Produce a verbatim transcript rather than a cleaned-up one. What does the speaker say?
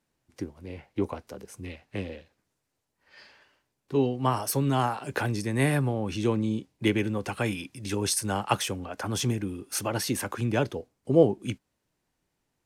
っていうのがね、良かったですね。ええ。と、まあ、そんな感じでね、もう非常にレベルの高い上質なアクションが楽しめる素晴らしい作品であると思う一